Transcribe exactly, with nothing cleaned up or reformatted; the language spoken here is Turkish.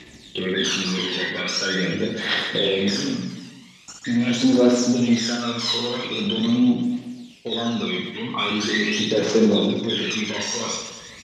Orada işimiz olacak dersler geldi. Ee, bizim üniversitemiz aslında bilgisayar mühendisliği olarak donanım olan da bir kurum. Ayrıca elektrik dersleri de aldık. Öğretim dersi var.